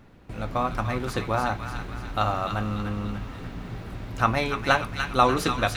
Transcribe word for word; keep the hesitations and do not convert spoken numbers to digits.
แล้วก็ทำให้รู้สึกว่าเอ่อมันทำให้ร่างเรารู้สึกแบบ